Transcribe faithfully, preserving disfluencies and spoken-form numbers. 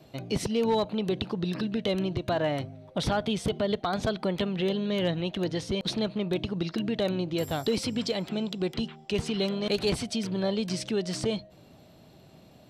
इसलिए वो अपनी बेटी को बिल्कुल भी टाइम नहीं दे पा रहा है। और साथ ही इससे पहले पाँच साल क्वांटम रियल्म में रहने की वजह से उसने अपनी बेटी को बिल्कुल भी टाइम नहीं दिया था। तो इसी बीच एंटमैन की बेटी कैसी लैंग ने एक ऐसी चीज बना ली जिसकी वजह से